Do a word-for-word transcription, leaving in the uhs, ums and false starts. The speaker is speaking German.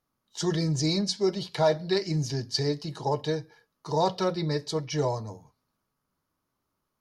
Zu den Sehenswürdigkeiten der Insel zählt die Grotte Grotta di Mezzogiorno.